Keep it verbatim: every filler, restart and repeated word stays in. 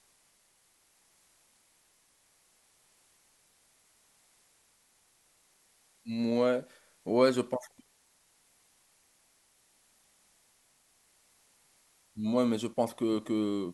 Ouais, ouais, je pense. Ouais, mais je pense que, que,